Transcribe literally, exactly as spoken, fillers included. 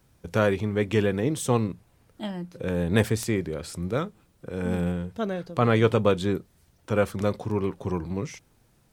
tarihin ve geleneğin son evet. e, nefesiydi aslında. E, Panayota, Panayota Bacı tarafından kurul, kurulmuş.